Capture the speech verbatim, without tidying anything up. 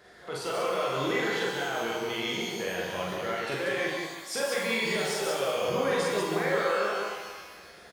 Episode of Leadership Now with me, Dan Funky. Today, simply D J, who is the winner